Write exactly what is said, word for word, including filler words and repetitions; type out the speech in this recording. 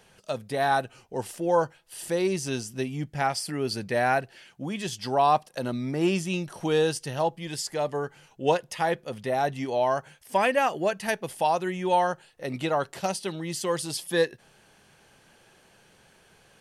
of dad, or four phases that you pass through as a dad. We just dropped an amazing quiz to help you discover what type of dad you are, find out what type of father you are, and get our custom resources fit